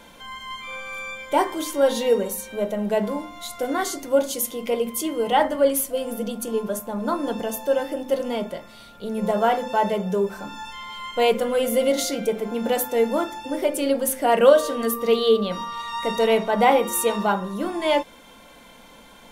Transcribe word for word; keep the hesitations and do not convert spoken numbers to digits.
Так уж сложилось в этом году, что наши творческие коллективы радовали своих зрителей в основном на просторах интернета и не давали падать духом. Поэтому и завершить этот непростой год мы хотели бы с хорошим настроением, которое подарит всем вам юные